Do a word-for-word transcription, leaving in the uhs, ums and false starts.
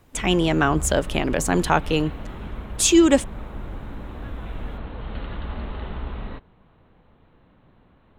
tiny amounts of cannabis. I'm talking two to